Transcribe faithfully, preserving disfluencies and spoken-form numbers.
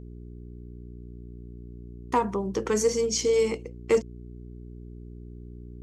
Tá bom, depois a gente...